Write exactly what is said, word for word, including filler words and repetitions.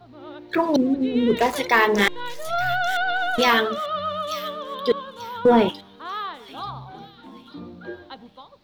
พรุ่งนี้หยุดราชการนะยังหยุดด้วย